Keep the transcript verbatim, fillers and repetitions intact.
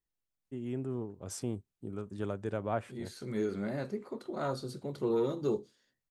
E indo assim, de la- de ladeira abaixo, né? Isso mesmo, é, tem que controlar. Se você controlando.